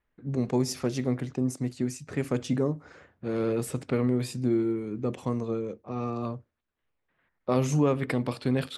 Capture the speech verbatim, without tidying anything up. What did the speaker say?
Bon, pas aussi fatigant que le tennis, mais qui est aussi très fatigant. Euh, ça te permet aussi de d'apprendre euh, à, à jouer avec un partenaire.